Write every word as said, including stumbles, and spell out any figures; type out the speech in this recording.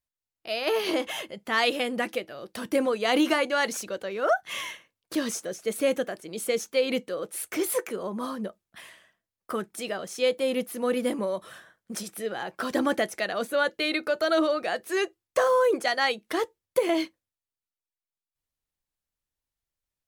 ええ、大変だけどとてもやりがいのある仕事よ。教師として生徒たちに接しているとつくづく思うの。こっちが教えているつもりでも、実は子供たちから教わっていることの方がずっと多いんじゃないかって。